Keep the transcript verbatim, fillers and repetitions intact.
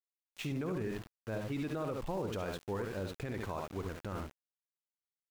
She noted that he did not apologize for it as Kennicott would have done.